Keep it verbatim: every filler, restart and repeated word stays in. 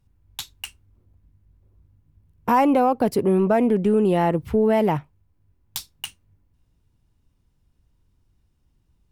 hande wakkati ɗum bandu duniyaaru fuu wela.